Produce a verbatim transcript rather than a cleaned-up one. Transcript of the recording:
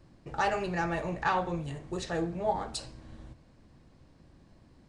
I don't even have my own album yet, which I want.